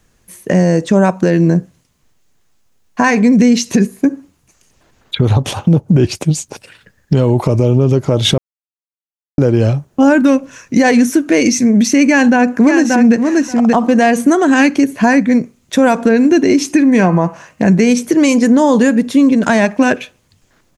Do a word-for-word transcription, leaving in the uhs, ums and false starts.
e, çoraplarını. Her gün değiştirsin. Çoraplarını mı değiştirsin? Ya o kadarına da karışamazlar ya. Pardon. Ya Yusuf Bey, şimdi bir şey geldi aklıma geldi da şimdi, aklıma da şimdi. Affedersin ama herkes her gün çoraplarını da değiştirmiyor ama. Yani değiştirmeyince ne oluyor? Bütün gün ayaklar